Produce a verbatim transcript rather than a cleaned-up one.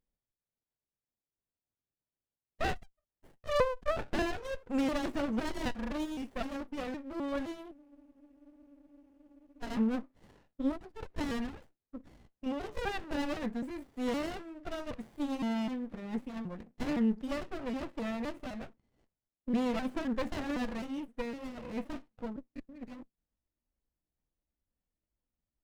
Mira, eso fue de risa, yo fui al bullying. No, mucho pena, mucho pena, entonces siempre, siempre decían bullying. Entiendo que yo fui a Venezuela. Mira, eso empezaron a reírse, esas cosas.